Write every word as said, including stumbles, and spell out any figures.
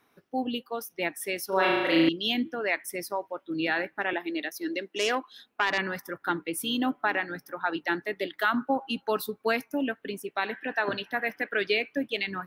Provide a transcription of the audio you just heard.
públicos, de acceso a emprendimiento, de acceso a oportunidades para la generación de empleo, para nuestros campesinos, para nuestros habitantes del campo y, por supuesto, los principales protagonistas de este proyecto y quienes nos